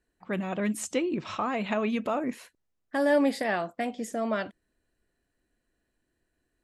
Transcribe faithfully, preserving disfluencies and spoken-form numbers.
Renata and Steve, hi, how are you both? Hello, Michelle. Thank you so much.